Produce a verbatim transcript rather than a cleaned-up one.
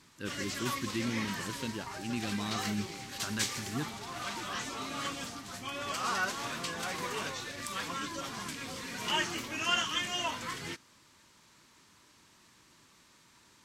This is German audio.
äh, Produktionsbedingungen in Deutschland ja einigermaßen standardisiert.